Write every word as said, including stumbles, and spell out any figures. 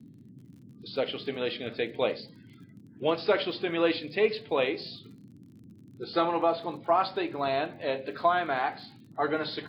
The sexual stimulation is going to take place. Once sexual stimulation takes place, the seminal vesicle and the prostate gland at the climax are going to secrete